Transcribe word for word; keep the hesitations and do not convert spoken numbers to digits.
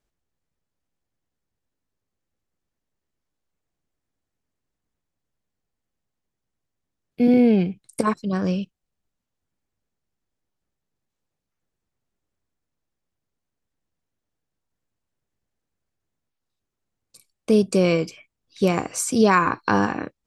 Mm, definitely. They did. Yes. Yeah. Uh,